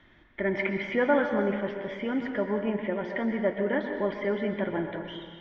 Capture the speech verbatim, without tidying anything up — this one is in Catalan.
Transcripció de les manifestacions que vulguin fer les candidatures o els seus interventors.